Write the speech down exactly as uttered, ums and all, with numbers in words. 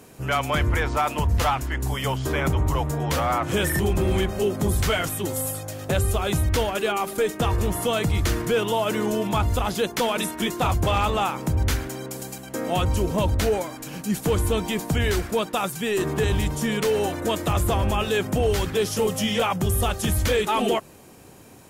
Minha mãe presa no tráfico e eu sendo procurado. Resumo em poucos versos essa história feita com sangue, velório, uma trajetória escrita a bala. Ódio, rancor e foi sangue frio. Quantas vidas ele tirou, quantas almas levou, deixou o diabo satisfeito. Amor